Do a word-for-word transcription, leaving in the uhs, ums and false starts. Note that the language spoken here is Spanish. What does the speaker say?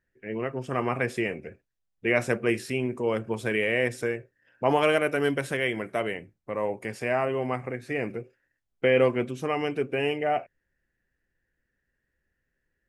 en una consola más reciente. Dígase Play cinco, Xbox Series S. Vamos a agregarle también P C Gamer, está bien, pero que sea algo más reciente, pero que tú solamente tengas